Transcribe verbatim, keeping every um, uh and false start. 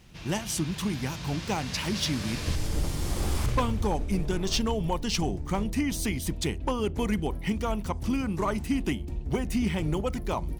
และสุนทรียะของการใช้ชีวิตบางกอก International Motor Show ครั้งที่ สี่สิบเจ็ด เปิดบริบทแห่งการขับเคลื่อนไร้ที่ติเวทีแห่งนวัตกรรม